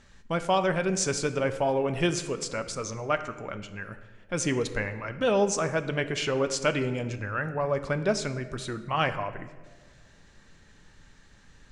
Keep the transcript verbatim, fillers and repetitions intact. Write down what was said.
My father had insisted that I follow in his footsteps as an electrical engineer. As he was paying my bills, I had to make a show at studying engineering while I clandestinely pursued my hobby.